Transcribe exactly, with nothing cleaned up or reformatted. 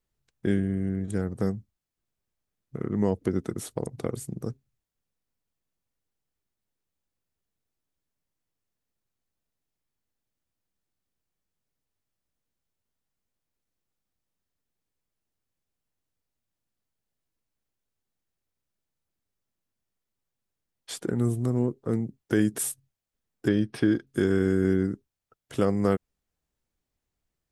e, yerden böyle muhabbet ederiz falan tarzında. İşte en azından o ön date date'i e, planlar